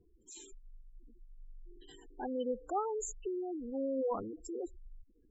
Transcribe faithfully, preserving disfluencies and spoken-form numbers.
Американские гонки.